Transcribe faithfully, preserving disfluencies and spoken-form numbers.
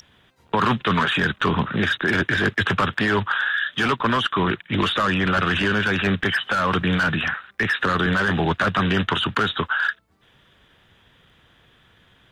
corrupto, no es cierto, este, este, este partido, yo lo conozco, y Gustavo, y en las regiones hay gente extraordinaria, extraordinaria, en Bogotá también, por supuesto.